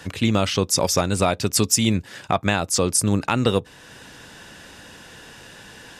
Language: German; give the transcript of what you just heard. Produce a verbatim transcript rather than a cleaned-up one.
Klimaschutz auf seine Seite zu ziehen. Ab März soll es nun andere